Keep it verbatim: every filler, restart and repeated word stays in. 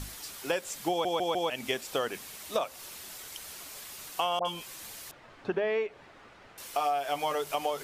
let's go and get started. Look, um, today uh, I'm gonna I'm gonna